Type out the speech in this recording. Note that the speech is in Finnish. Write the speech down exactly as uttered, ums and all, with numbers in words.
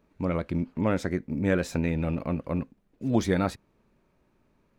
monellakin, monessakin mielessä niin on, on, on uusien asioiden